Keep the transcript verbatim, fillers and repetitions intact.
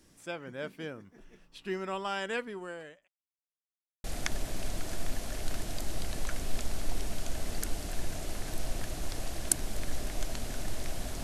seven F M. Streaming online everywhere.